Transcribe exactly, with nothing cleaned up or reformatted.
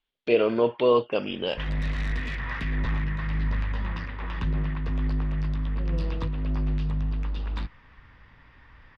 pero no puedo caminar.